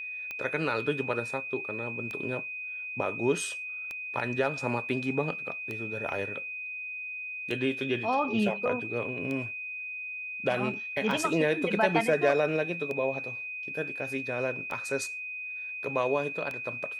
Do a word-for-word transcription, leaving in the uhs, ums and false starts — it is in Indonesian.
terkenal itu jembatan satu karena bentuknya bagus, panjang sama tinggi banget Kak itu dari air. Jadi itu jadi Oh tempat wisata gitu. juga. Mm. Dan Oh, yang jadi asiknya maksudnya itu kita jembatan bisa itu jalan lagi tuh ke bawah tuh. Kita dikasih jalan akses ke bawah itu ada tempat